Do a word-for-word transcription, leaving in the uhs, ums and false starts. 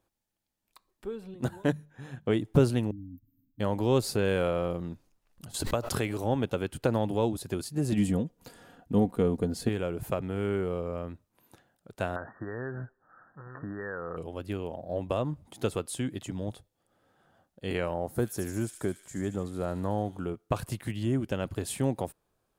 Puzzling One. Oui, Puzzling One. Et en gros, c'est euh, c'est pas très grand, mais tu avais tout un endroit où c'était aussi des illusions. Donc, euh, vous connaissez là le fameux. Euh, tu as un siège qui est, euh, on va dire, en bas. Tu t'assois dessus et tu montes. Et euh, en fait, c'est juste que tu es dans un angle particulier où tu as l'impression qu'en